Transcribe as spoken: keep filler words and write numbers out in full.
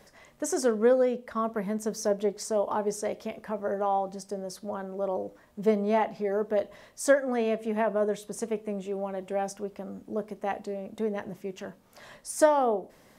This is a really comprehensive subject, so obviously I can't cover it all just in this one little vignette here, but certainly if you have other specific things you want addressed, we can look at that, doing, doing that in the future. So